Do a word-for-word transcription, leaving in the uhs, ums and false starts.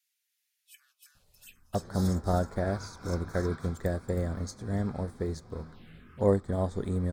upcoming podcasts, go to Cardio Games Cafe on Instagram or Facebook, or you can also email